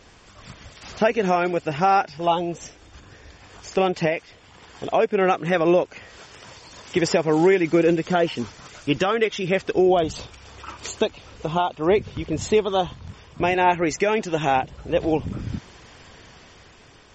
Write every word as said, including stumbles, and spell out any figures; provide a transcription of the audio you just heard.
Take it home with the heart, lungs still intact, and open it up and have a look. Give yourself a really good indication. You don't actually have to always stick the heart direct. You can sever the main arteries going to the heart, and that will